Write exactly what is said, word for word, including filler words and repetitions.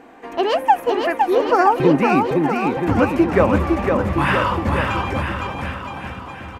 It is the same for people. Indeed, indeed. Let's keep going. Let's keep going. Wow, wow, wow.